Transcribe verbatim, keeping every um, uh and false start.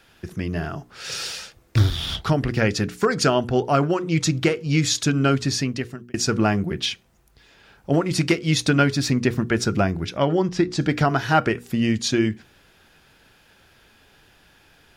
with me now. Complicated. For example, I want you to get used to noticing different bits of language. I want you to get used to noticing different bits of language. I want it to become a habit for you to